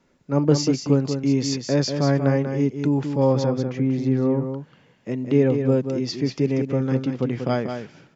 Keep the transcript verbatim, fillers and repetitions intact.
Number sequence is S five nine eight two four seven three zero and date of birth is fifteen April nineteen forty five.